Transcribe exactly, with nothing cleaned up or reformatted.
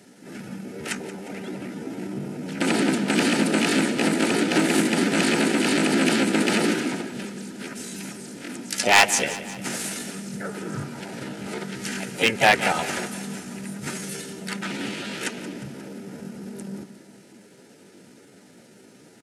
That's it. I think I got it.